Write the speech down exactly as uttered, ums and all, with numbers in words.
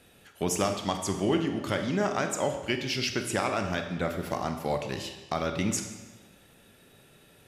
Russland macht sowohl die Ukraine als auch britische Spezialeinheiten dafür verantwortlich. Allerdings